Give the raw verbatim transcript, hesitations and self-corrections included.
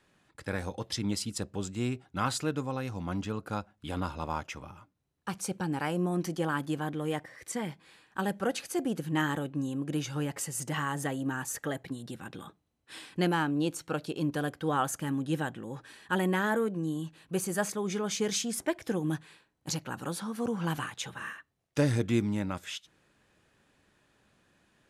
kterého o tři měsíce později následovala jeho manželka Jana Hlaváčová. Ať si pan Raimond dělá divadlo, jak chce, ale proč chce být v Národním, když ho, jak se zdá, zajímá sklepní divadlo? Nemám nic proti intelektuálskému divadlu, ale Národní by si zasloužilo širší spektrum, řekla v rozhovoru Hlaváčová. Tehdy mě navštívila.